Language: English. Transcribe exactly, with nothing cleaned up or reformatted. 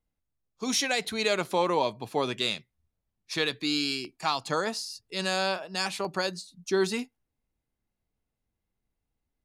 Who should I tweet out a photo of before the game? Should it be Kyle Turris in a Nashville Preds jersey?